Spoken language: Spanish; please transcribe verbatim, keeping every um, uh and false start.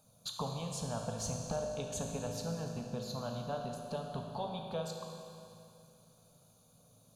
comienzan a presentar exageraciones de personalidades tanto cómicas